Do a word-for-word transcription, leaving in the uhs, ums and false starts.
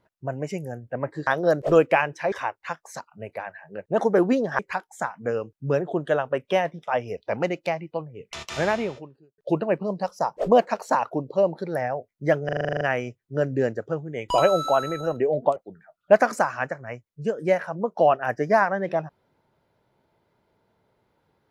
มันไม่ใช่เงินแต่มันคือหาเงินโดยการใช้ขาดทักษะในการหาเงินงั้นคุณไปวิ่งหาทักษะเดิมเหมือนคุณกำลังไปแก้ที่ปลายเหตุแต่ไม่ได้แก้ที่ต้นเหตุหน้าที่ของคุณคือคุณต้องไปเพิ่มทักษะเมื่อทักษะคุณเพิ่มขึ้นแล้วยังไงเงินเดือนจะเพิ่มขึ้นเองต่อให้องค์กรนี้ไม่เพิ่มเดี๋ยวองค์กรอุ่นครับแล้วทักษะหาจากไหนเยอะแยะครับเมื่อก่อนอาจจะยากนะในการ